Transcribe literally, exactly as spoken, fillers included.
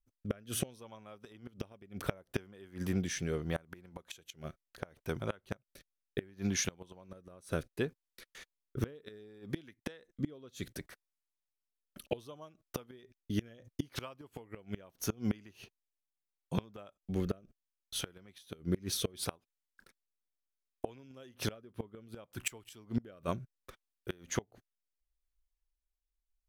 bence son zamanlarda Emir daha benim karakterime evrildiğini düşünüyorum. Yani benim bakış açıma, karakterime derken evrildiğini düşünüyorum. O zamanlar daha sertti. Ve e, birlikte bir yola çıktık. O zaman tabii yine ilk radyo programı yaptığım Melih. Onu da buradan söylemek istiyorum. Melih Soysal. Onunla ilk radyo programımızı yaptık. Çok çılgın bir adam. Ee, çok